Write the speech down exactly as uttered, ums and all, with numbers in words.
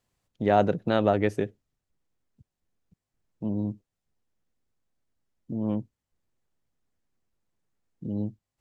याद रखना अब आगे से। हम्म। हम्म। हम्म।